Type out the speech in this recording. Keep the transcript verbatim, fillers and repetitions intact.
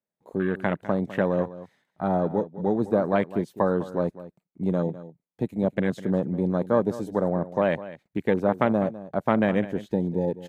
career, kind of playing cello. Uh, what what was that like as far as like, you know, picking up an instrument and being like, oh, this is what I want to play? Because I find that I find that interesting that